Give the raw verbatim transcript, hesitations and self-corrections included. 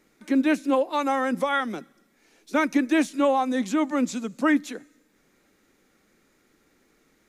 conditional on our environment. It's not conditional on the exuberance of the preacher.